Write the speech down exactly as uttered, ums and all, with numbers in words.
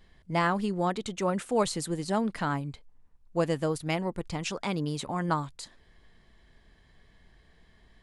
Now he wanted to join forces with his own kind, whether those men were potential enemies or not.